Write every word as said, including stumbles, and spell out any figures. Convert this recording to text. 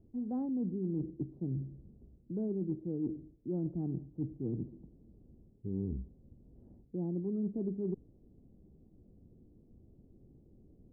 vermediğimiz için böyle bir şey, yöntem seçiyoruz. Hmm. Yani bunun tabii çocuk